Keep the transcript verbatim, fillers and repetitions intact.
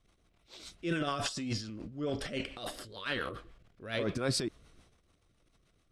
in an off season will take a flyer, right? All right, did I say